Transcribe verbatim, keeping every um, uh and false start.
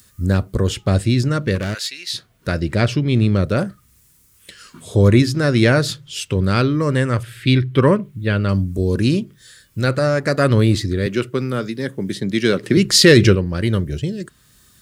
να προσπαθείς να περάσεις τα δικά σου μηνύματα χωρίς να διάς στον άλλον ένα φίλτρο για να μπορεί να τα κατανοήσει. Δηλαδή, ποιος μπορεί να δει την εκπομπή στην Digital τι βι, ξέρει και τον Μαρίνο ποιος είναι.